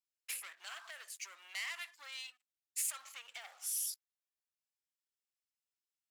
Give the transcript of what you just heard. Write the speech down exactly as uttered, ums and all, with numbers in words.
different, not that it's dramatically something else.